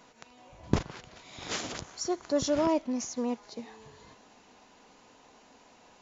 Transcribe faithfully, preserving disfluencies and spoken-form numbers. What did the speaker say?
все кто желает мне смерти